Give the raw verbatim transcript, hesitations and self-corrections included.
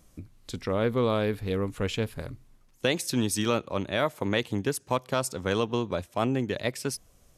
to Drive Alive here on Fresh F M. Thanks to New Zealand On Air for making this podcast available by funding the access